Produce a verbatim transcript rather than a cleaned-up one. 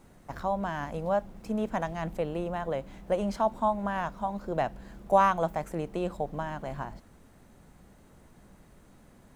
เข้ามาอิงว่าที่นี่พนักงานเฟรนลี่มากเลยแล้วอิงชอบห้องมากห้องคือแบบกว้างแล้ว facility ครบมากเลยค่ะ